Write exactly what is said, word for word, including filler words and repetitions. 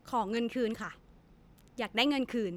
ขอเงินคืนค่ะอยากได้เงินคืน